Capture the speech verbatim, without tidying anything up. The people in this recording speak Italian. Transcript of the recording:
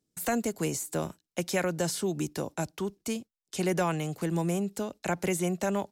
Nonostante questo, è chiaro da subito a tutti che le donne in quel momento rappresentano